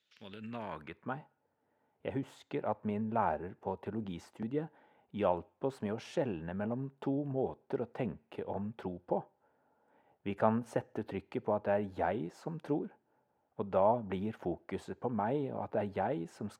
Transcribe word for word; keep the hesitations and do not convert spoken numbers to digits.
Og det naget meg. Jeg husker at min lærer på teologistudiet hjalp oss med å skjelne mellom to måter å tenke om tro på. Vi kan sette trykket på at det er jeg som tror, og da blir fokuset på meg, og at det er jeg som